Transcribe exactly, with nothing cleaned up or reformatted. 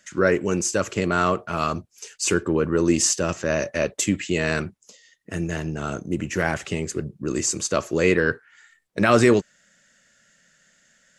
right when stuff came out. Um, Circa would release stuff at, at two p.m. and then uh, maybe DraftKings would release some stuff later. And I was able